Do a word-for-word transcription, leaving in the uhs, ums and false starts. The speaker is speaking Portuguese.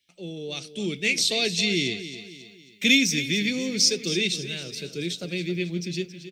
O Arthur, nem só de crise vive os setoristas, né? Os setoristas também vivem muito de